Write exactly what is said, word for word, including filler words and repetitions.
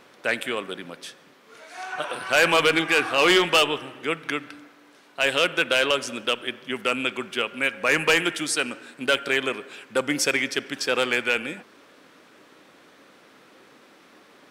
Thank you all very much. Hi, Ma Benilka. How are you, Babu? Good, good. I heard the dialogues in the dub. It, you've done a good job. I buying buying a choosanu in that trailer. Dubbing sarigi cheppichara leda ani.